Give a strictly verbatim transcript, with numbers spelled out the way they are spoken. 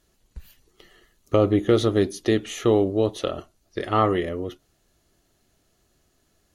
But because of its deep shore water, the area was